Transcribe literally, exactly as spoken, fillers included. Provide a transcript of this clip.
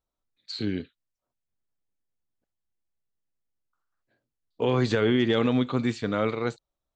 Sí. Uy, ya viviría uno muy condicionado el resto.